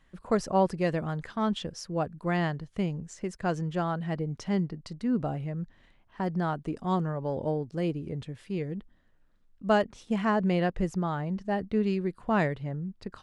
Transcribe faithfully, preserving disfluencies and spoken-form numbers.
of course altogether unconscious what grand things his cousin John had intended to do by him, had not the honourable old lady interfered. But he had made up his mind that duty required him to